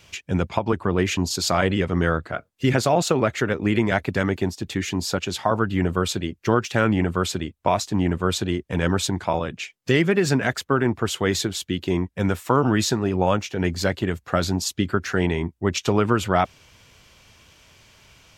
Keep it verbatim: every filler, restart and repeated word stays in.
in the Public Relations Society of America. He has also lectured at leading academic institutions such as Harvard University, Georgetown University, Boston University, and Emerson College. David is an expert in persuasive speaking, and the firm recently launched an executive presence speaker training, which delivers rapid